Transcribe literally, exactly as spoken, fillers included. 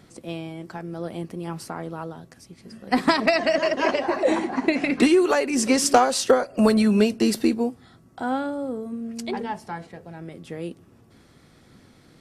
And Carmelo Anthony, I'm sorry, Lala, because he just like. Do you ladies get starstruck when you meet these people? Oh, um, I got starstruck when I met Drake.